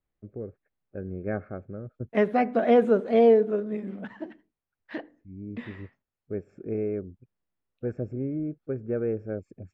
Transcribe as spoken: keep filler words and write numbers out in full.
por las migajas, ¿no? Exacto, esos, esos mismos. Sí, sí, sí. Pues, eh, pues así, pues ya ves, as-